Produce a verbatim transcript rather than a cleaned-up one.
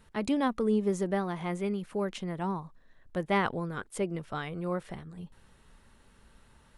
I do not believe Isabella has any fortune at all, but that will not signify in your family.